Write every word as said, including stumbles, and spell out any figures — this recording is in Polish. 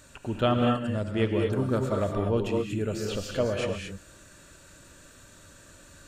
Ku tamie nadbiegła druga fala powodzi i roztrzaskała się.